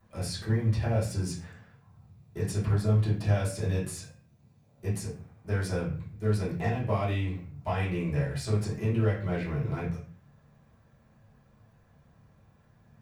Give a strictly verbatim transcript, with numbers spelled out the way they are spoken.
a screen test is, it's a presumptive test, and it's it's there's a there's an antibody binding there, so it's an indirect measurement. And I